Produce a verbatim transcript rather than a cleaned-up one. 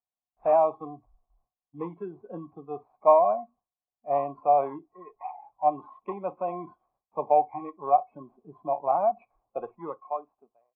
thousand metres into the sky, and so it, on the scheme of things, for volcanic eruptions, it's not large, but if you are close to that,